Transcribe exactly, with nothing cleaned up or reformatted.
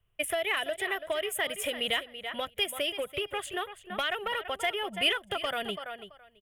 ବିଷୟରେ ଆଲୋଚନା କରି ସାରିଛେ ମୀରା। ମତେ ସେଇ ଗୋଟିଏ ପ୍ରଶ୍ନ ବାରମ୍ବାର ପଚାରି ଆଉ ବିରକ୍ତ କରନି।